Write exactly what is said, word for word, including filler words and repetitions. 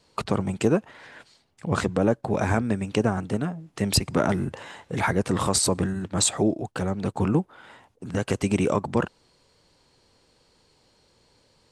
اكتر من كده، واخد بالك. واهم من كده عندنا تمسك بقى ال- الحاجات الخاصة بالمسحوق والكلام ده كله، ده كاتيجوري اكبر.